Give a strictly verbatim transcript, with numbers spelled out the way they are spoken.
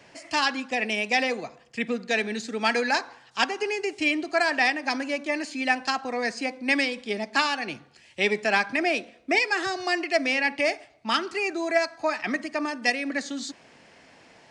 ස්ථාධිකරණය ගැලෙව්වා. ත්‍රිපුද්ගල මිනිසුරු මඩුල්ලක් අද දිනේදී තීන්දුව කරා ඩයන ගමගේ කියන්නේ ශ්‍රී ලංකා පුරවැසියෙක් නෙමෙයි කියන කාරණේ. ඒ විතරක් නෙමෙයි මේ මහා මණ්ඩිට මේ රටේ മന്ത്രി ධූරයක් හෝ ඇමතිකමක් දැරීමට සුසු